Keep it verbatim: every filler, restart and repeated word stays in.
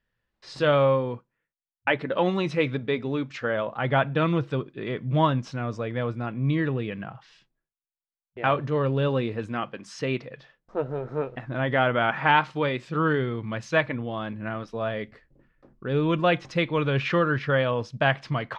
So I could only take the big loop trail. I got done with the, it once, and I was like, that was not nearly enough. Yeah. Outdoor Lily has not been sated. And then I got about halfway through my second one, and I was like, really would like to take one of those shorter trails back to my